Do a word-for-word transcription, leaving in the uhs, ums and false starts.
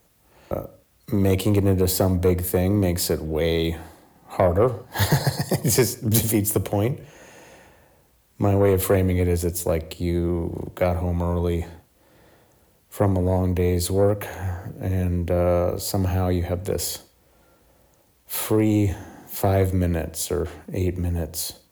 Uh, making it into some big thing makes it way harder. It just defeats the point. My way of framing it is it's like you got home early from a long day's work, and uh, somehow you have this free five minutes or eight minutes